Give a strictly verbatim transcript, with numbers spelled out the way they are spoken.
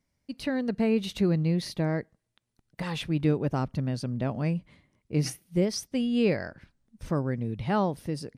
We turn the page to a new start. Gosh, we do it with optimism, don't we? Is this the year for renewed health? Is it